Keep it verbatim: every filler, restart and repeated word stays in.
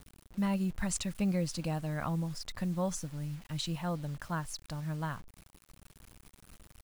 Maggie pressed her fingers together almost convulsively as she held them clasped on her lap.